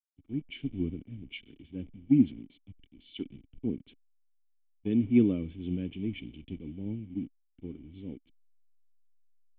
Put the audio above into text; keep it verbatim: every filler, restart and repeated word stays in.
The great trouble with an amateur is that he reasons up to a certain point. Then he allows his imagination to take a long leap toward a result.